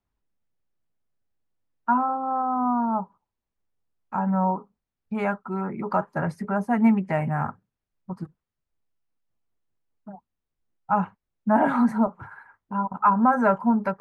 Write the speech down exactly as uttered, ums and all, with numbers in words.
ああ、あの、契約よかったらしてくださいね、みたいなこと。あ、なるほど。あ、あ、まずはコンタク